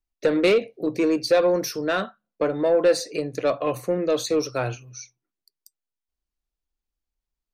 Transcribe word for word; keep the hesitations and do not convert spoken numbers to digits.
També utilitzava un sonar per moure's entre el fum dels seus gasos.